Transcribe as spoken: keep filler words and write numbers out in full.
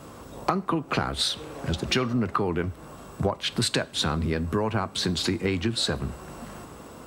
Uncle Klaus, as the children had called him, watched the stepson he had brought up since the age of seven.